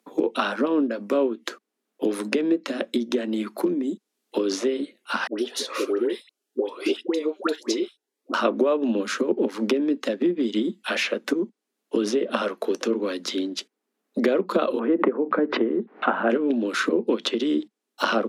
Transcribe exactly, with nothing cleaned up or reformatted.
aha round-about ovuge mita igana ikumi oze ahari isomero ohikeho kakye aha gwa bumosho ovuge mita bibiri ashatu oze aha ruguuto rwa Jinja garuka oheteho kakye ahari bumosho okiri aha